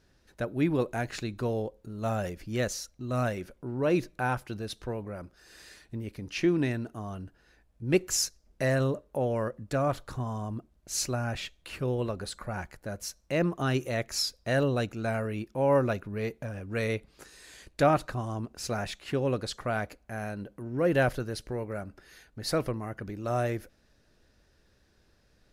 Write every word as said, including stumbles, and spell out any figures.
that we will actually go live. Yes, live, right after this program. And you can tune in on mixlr.com slash Ceol agus Craic. That's M I X L like Larry or like Ray, uh, Ray dot com slash Ceol agus Craic. And right after this program, myself and Mark will be live